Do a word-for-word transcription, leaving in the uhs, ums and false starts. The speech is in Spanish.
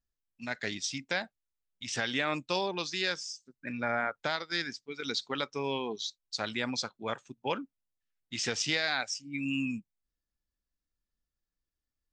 una callecita, y salían todos los días en la tarde, después de la escuela, todos salíamos a jugar fútbol y se hacía así un,